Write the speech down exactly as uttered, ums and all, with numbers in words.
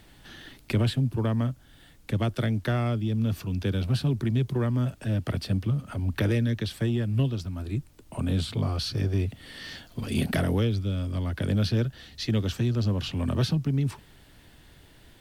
que va ser un programa que va trencar, diguem-ne, fronteres. Va ser el primer programa, eh, per exemple, amb cadena que es feia no des de Madrid, on és la sede, i encara ho és, de, de la cadena SER, sinó que es feia des de Barcelona. Va ser el primer